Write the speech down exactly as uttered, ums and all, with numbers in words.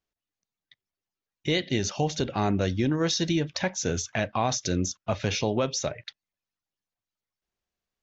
It is hosted on the University of Texas at Austin's official website.